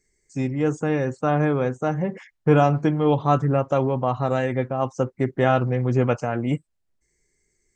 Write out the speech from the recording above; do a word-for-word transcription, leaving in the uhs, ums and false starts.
Serious है, ऐसा है वैसा है। फिर अंतिम में वो हाथ हिलाता हुआ बाहर आएगा कि आप सबके प्यार ने मुझे बचा लिए।